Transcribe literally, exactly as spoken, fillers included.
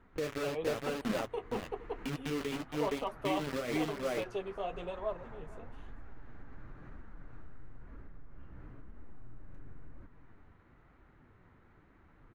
several several jobs, including including wheelwright. Ni ifadeler var da neyse.